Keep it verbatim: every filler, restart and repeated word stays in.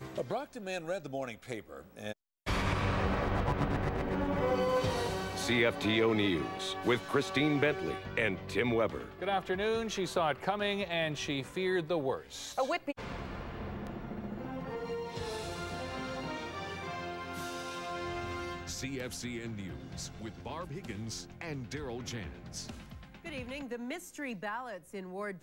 A Brockton man read the morning paper and... C F T O News with Christine Bentley and Tim Weber. Good afternoon. She saw it coming and she feared the worst. A Whitby... C F C N News with Barb Higgins and Daryl Jans. Good evening. The mystery ballots in Ward